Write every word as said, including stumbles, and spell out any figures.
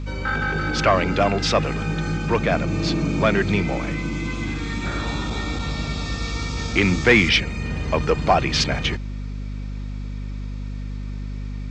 Starring Donald Sutherland, Brooke Adams, Leonard Nimoy. Invasion of the Body Snatchers.